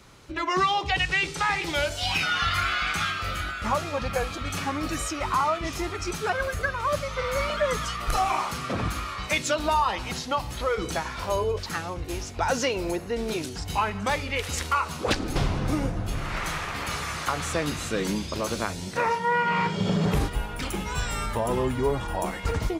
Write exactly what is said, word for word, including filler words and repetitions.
So we're all going to be famous! Yeah! Hollywood are going to be coming to see our nativity play. We can hardly believe it! Oh, it's a lie. It's not true. The whole town is buzzing with the news. I made it up! I'm sensing a lot of anger. Follow your heart.